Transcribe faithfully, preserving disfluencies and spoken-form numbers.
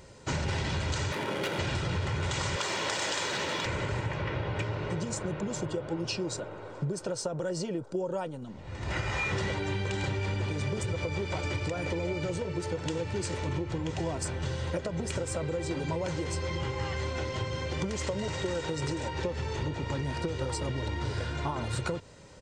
Единственный плюс у тебя получился. Быстро сообразили по раненому. То есть быстро подгруппа, твой тыловой дозор быстро превратился в подгруппу эвакуации. Это быстро сообразили, молодец. Плюс тому, кто это сделал, кто руку поднял, кто это разработал. А,